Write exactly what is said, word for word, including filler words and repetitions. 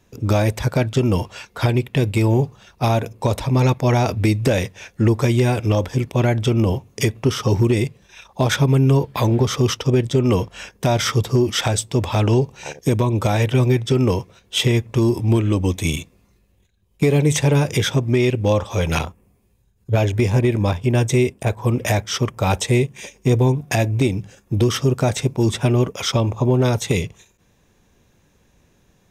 গায়ে থাকার জন্য খানিকটা গেঁয়ো আর কথামালা পড়া বিদ্যায় লুকাইয়া নভেল পড়ার জন্য একটু শহুরে, অসামান্য অঙ্গসৌষ্ঠবের জন্য তার শুধু স্বাস্থ্য ভালো এবং গায়ের রঙের জন্য সে একটু মূল্যবতী। কেরানি ছাড়া এসব মেয়ের বর হয় না। রাসবিহারীর মাহিনা যে এখন একশোর কাছে এবং একদিন দুশোর কাছে পৌঁছানোর সম্ভাবনা আছে